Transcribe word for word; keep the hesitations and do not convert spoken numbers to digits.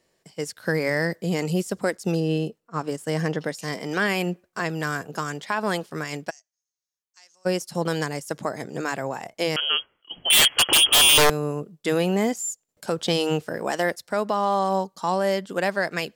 his career, and he supports me obviously one hundred percent in mine. I'm not gone traveling for mine, but I've always told him that I support him no matter what. And doing this, coaching for whether it's pro ball, college, whatever it might